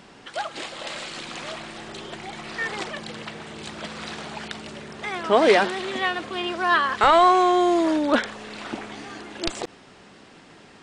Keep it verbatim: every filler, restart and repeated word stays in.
Oh yeah. On a pointy rock. Oh!